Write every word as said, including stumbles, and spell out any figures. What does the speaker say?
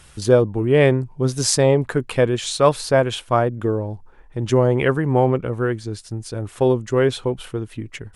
Zelle Bourrienne was the same coquettish, self-satisfied girl, enjoying every moment of her existence and full of joyous hopes for the future.